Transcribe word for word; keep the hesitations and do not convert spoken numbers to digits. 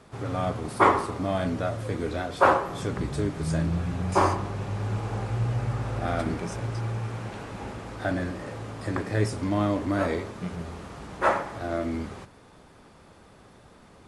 reliable source of mine, that figure actually should be two percent. Um, two percent. And in, in the case of mild May, mm-hmm. um,